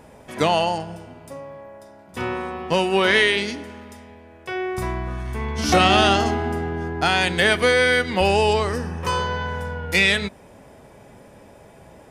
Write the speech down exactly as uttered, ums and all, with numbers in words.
gone away. Some I never more in